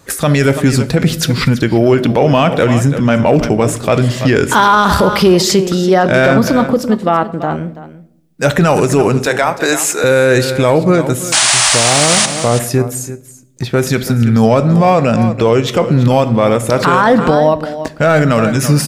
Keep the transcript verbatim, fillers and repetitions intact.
extra mir dafür so Teppichzuschnitte geholt im Baumarkt, aber die sind in meinem Auto, was gerade nicht hier ist. Ach, okay, shitty. Ja, gut, äh, da musst du noch kurz mit warten dann. Ach genau, so, und da gab es, äh, ich glaube, das war, war es jetzt, ich weiß nicht, ob es im Norden war oder in Deutsch, ich glaube im Norden war das. Aalborg. Ja, genau, dann ist es